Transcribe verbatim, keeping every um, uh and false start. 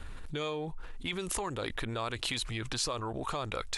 No, even Thorndyke could not accuse me of dishonorable conduct.